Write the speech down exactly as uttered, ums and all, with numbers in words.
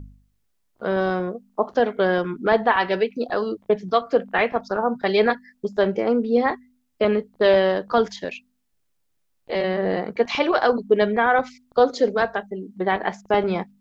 آه، اكتر آه، ماده عجبتني قوي كانت الدكتور بتاعتها بصراحه مخلينا مستمتعين بيها. كانت كلتشر. كانت حلوه قوي، كنا بنعرف كلتشر بقى بتاعت ال- بتاعت اسبانيا.